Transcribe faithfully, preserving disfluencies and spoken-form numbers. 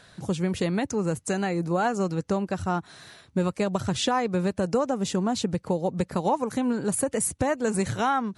חושבים שהם מתו, זו הסצנה הידועה הזאת, ותום ככה מבקר בחשאי בבית הדודה, ושומע שבקרוב הולכים לשאת אספד לזכרם